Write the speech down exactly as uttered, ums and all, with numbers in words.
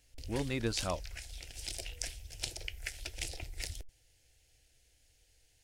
We'll need his help.